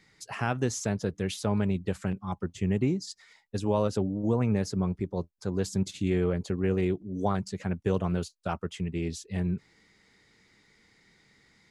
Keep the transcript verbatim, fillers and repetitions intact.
have this sense that there's so many different opportunities, as well as a willingness among people to listen to you and to really want to kind of build on those opportunities. And